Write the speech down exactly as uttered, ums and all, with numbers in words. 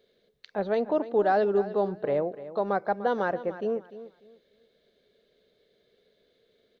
Es va incorporar al grup Bonpreu com a cap de màrqueting.